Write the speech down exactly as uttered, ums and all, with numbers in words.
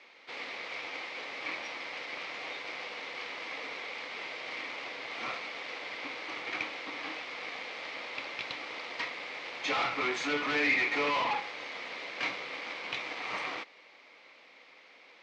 Jackboots look ready to go.